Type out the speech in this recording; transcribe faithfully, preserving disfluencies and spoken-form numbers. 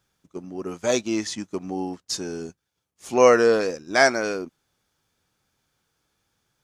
You could move to Vegas. You could move to Florida, Atlanta,